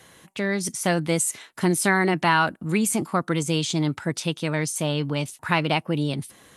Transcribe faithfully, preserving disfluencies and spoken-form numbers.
So this concern about recent corporatization in particular, say with private equity and